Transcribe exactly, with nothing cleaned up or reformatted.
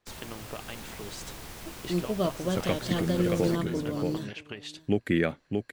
beeinflusst. Ich glaube, spricht. Lukija, Lukija.